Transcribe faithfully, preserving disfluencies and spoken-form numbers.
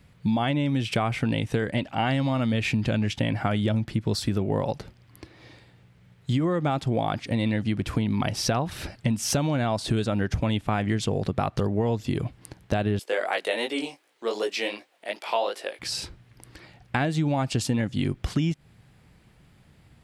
My name is Joshua Nather, and I am on a mission to understand how young people see the world. You are about to watch an interview between myself and someone else who is under twenty-five years old about their worldview, that is, their identity, religion, and politics. As you watch this interview, please